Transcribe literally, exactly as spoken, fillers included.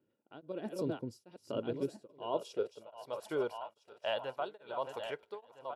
Bare et sånt konsept som jeg har lyst til å avslutte med, som jeg tror eh, det er veldig relevant for krypto.